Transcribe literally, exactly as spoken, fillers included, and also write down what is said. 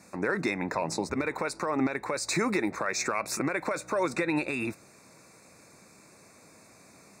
From their gaming consoles, the MetaQuest Pro and the MetaQuest two getting price drops. The MetaQuest Pro is getting a